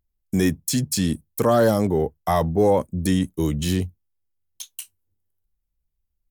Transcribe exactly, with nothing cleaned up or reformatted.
n'etiti triangle abụọ dị oji.